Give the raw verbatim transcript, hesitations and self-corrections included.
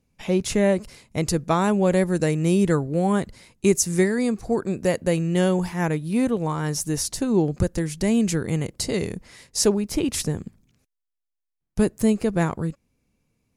paycheck and to buy whatever they need or want, it's very important that they know how to utilize this tool, but there's danger in it too. So we teach them. But think about re-